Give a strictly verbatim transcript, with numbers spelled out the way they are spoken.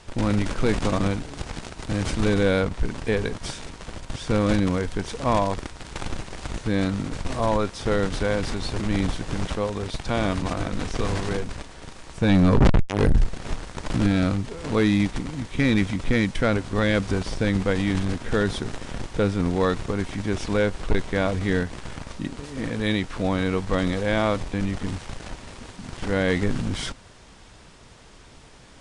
when you click on it and it's lit up, it edits. So anyway, if it's off, then all it serves as is a means to control this timeline, this little red thing over here. And well, you, can, you can't, if you can't try to grab this thing by using the cursor, it doesn't work. But if you just left click out here, you, at any point it'll bring it out, then you can drag it and